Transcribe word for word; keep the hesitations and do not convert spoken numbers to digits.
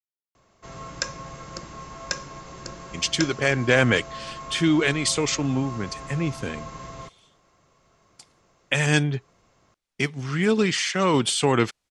to the pandemic, to any social movement, anything. And it really showed sort of